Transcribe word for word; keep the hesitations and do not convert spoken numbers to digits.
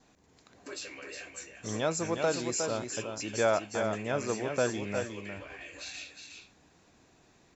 Меня зовут Алиса, от тебя, а меня зовут Алина.